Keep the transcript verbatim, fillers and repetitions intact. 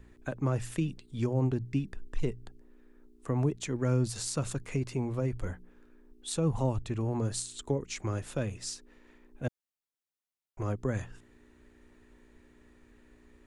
At my feet yawned a deep pit, from which arose a suffocating vapour, so hot it almost scorched my face and my breath.